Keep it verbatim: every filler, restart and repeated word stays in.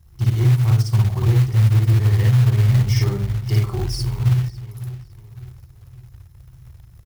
die ebenfalls vom Projekt entwickelte Rendering Engine Deco zu.